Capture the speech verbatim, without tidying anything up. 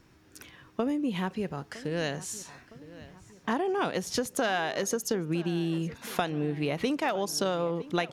What made me happy about Clueless? I don't know. It's just a it's just a really fun movie. I think I also like